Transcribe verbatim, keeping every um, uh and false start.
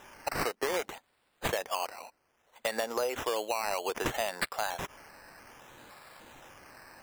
"Forbid," said Otto, and then lay for a while with his hands clasped.